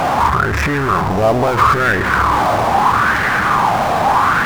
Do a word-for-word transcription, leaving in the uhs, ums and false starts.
Афина, добавь хайп.